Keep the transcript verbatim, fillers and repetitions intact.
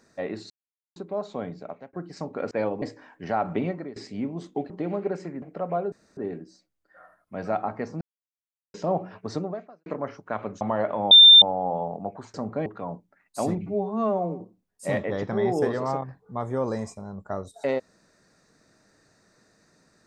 É, isso são situações, até porque são castelos já bem agressivos ou que tem uma agressividade no trabalho deles. Mas a, a questão da construção, você não vai fazer para machucar, para desarmar uma, uma construção cão. É um Sim. empurrão. Sim, é, é aí tipo, também seria uma, uma violência, né, no caso. É,